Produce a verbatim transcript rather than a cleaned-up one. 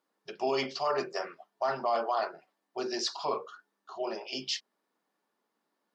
The boy prodded them one by one with his crook, calling each